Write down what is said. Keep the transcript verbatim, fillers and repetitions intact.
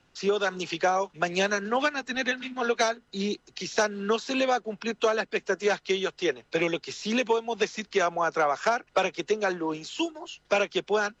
sido damnificados, mañana no van a tener el mismo local y quizás no se le va a cumplir todas las expectativas que ellos tienen. Pero lo que sí le podemos decir que vamos a trabajar para que tengan los insumos, para que puedan